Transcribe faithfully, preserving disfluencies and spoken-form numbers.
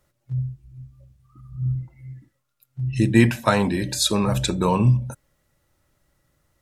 He did find it soon after dawn.